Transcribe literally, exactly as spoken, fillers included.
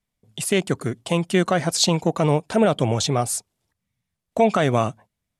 異性局研究開発振興課の田村と申します。今回は